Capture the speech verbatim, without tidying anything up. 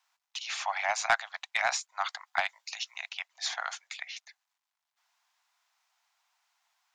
Die Vorhersage wird erst nach dem eigentlichen Ergebnis veröffentlicht.